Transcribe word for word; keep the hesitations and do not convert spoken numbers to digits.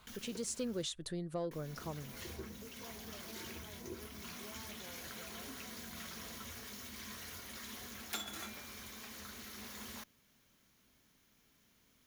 but she distinguished between vulgar and common.